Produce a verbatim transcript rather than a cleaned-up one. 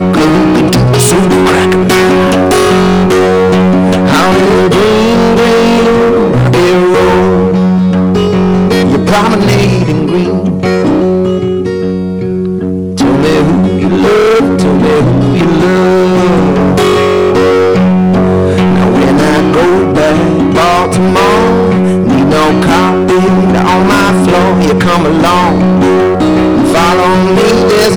How you green, green, hero, you're promenading green. Tell me who you love, tell me who you love. Now when I go back Baltimore, need no carpet on my floor. You come along and follow me. There's